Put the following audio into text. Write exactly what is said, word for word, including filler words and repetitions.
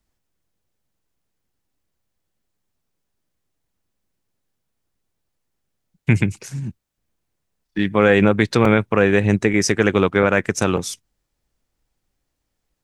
Y por ahí no has visto memes por ahí de gente que dice que le coloque brackets a los